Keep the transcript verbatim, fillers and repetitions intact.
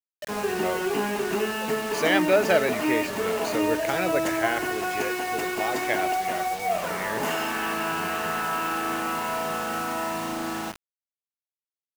Sam does have education though, so we're kind of like a half legit little podcast we got going on here.